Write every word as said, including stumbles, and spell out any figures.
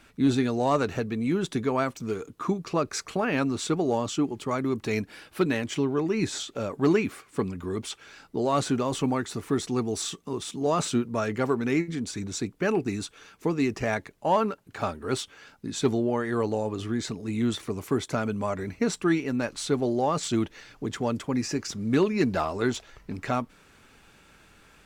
Using a law that had been used to go after the Ku Klux Klan, the civil lawsuit will try to obtain financial release, uh, relief from the groups. The lawsuit also marks the first civil lawsuit by a government agency to seek penalties for the attack on Congress. The Civil War-era law was recently used for the first time in modern history in that civil lawsuit, which won twenty-six million dollars in comp.